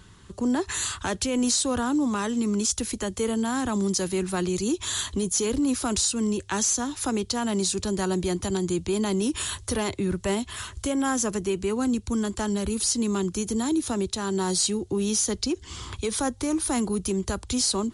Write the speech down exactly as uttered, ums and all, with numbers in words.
kuna Atreny Sorano omaly ny ministra fitanterana Ramonjavelo Valérie nijery ny fandrosoan'ny asa fametrahana ny zotan-dalamby an-tanan-dehibe na ny train urbain. Tena zava-dehibe ho an'ny mponina Antananarivo sy ny manodidina ny fametrahana azy io hoy izy satria efa telo faingo dimy tapitrisa